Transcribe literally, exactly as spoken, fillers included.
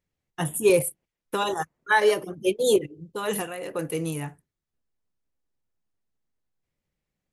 Así es, toda la rabia contenida, toda la rabia contenida.